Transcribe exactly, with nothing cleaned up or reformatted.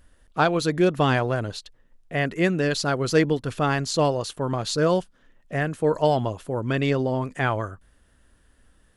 I was a good violinist, and in this I was able to find solace for myself and for Alma for many a long hour.